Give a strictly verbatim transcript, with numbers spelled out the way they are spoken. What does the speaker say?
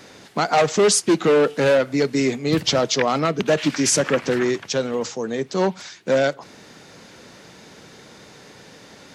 Our first speaker uh, will be Mircea Cioana, the Deputy Secretary General for NATO. Uh,